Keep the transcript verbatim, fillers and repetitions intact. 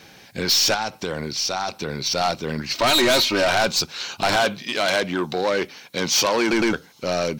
And it sat there and it sat there and it sat there. And finally yesterday I had I had I had your boy and Sully uh,